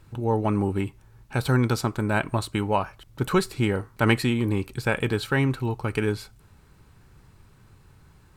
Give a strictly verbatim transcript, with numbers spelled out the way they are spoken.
War One movie has turned into something that must be watched. The twist here that makes it unique is that it is framed to look like it is